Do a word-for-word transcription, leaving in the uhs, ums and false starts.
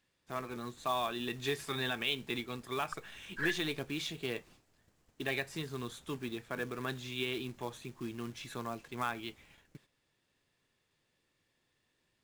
Stavano che non so, li leggessero nella mente, li controllassero. Invece lei capisce che i ragazzini sono stupidi e farebbero magie in posti in cui non ci sono altri maghi.